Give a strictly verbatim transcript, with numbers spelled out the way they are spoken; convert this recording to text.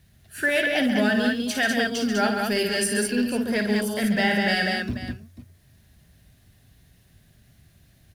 Fred and Bonnie travel to Rock Vegas looking for Pebbles and Bam Bam.